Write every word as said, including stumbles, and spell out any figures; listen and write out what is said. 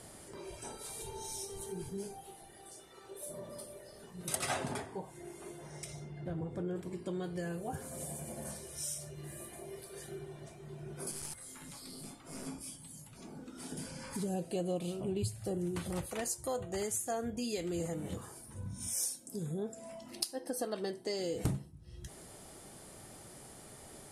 Oh, udah mau penuh begitu madawah. Ya quedó listo el refresco de sandía, mi hija mía. Uh-huh. Esto solamente